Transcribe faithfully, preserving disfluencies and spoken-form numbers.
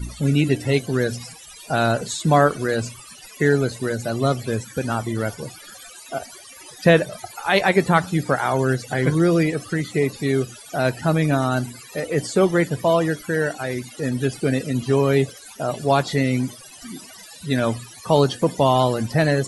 We need to take risks, uh, smart risks, fearless risks. I love this, but not be reckless. Uh, Ted, I, I could talk to you for hours. I really appreciate you uh, coming on. It's so great to follow your career. I am just going to enjoy uh, watching, you know, college football and tennis